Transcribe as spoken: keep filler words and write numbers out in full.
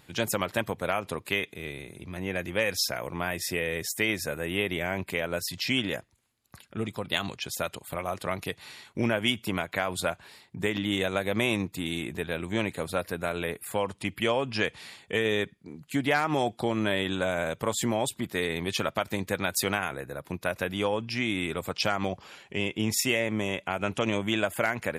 L'urgenza maltempo peraltro che eh, in maniera diversa ormai si è estesa da ieri anche alla Sicilia. Lo ricordiamo, c'è stato fra l'altro anche una vittima a causa degli allagamenti, delle alluvioni causate dalle forti piogge. Eh, chiudiamo con il prossimo ospite, invece la parte internazionale della puntata di oggi. Lo facciamo eh, insieme ad Antonio Villafranca,